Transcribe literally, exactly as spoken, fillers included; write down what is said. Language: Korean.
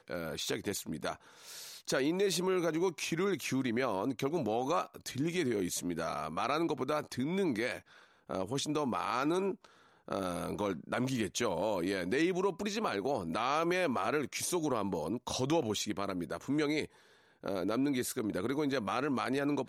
에, 시작이 됐습니다. 자, 인내심을 가지고 귀를 기울이면 결국 뭐가 들리게 되어 있습니다. 말하는 것보다 듣는 게 어, 훨씬 더 많은 어, 걸 남기겠죠. 예, 내 입으로 뿌리지 말고 남의 말을 귓속으로 한번 거두어 보시기 바랍니다. 분명히 어, 남는 게 있을 겁니다. 그리고 이제 말을 많이 하는 것